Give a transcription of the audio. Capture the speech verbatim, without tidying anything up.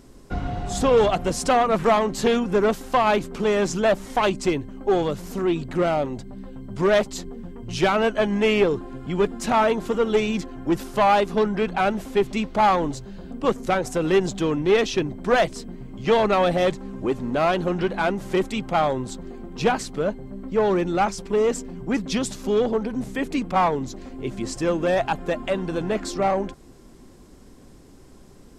So, at the start of round two, there are five players left fighting over three grand. Brett, Janet and Neil, you were tying for the lead with five hundred fifty pounds. But thanks to Lynn's donation, Brett, you're now ahead with nine hundred fifty pounds. Jasper, you're in last place with just four hundred fifty pounds. If you're still there at the end of the next round,